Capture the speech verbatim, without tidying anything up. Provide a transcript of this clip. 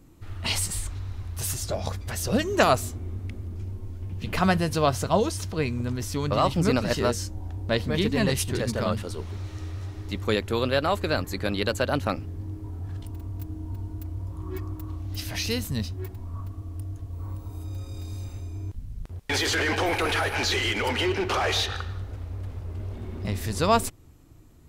Es ist... Das ist doch... Was soll denn das? Wie kann man denn sowas rausbringen? Eine Mission, die Brauchen nicht Sie noch etwas? Ist, weil ich, ich möchte den letzten Test erneut versuchen. Die Projektoren werden aufgewärmt. Sie können jederzeit anfangen. Ich verstehe es nicht. Gehen Sie zu dem Punkt und halten Sie ihn um jeden Preis. Ey, für sowas...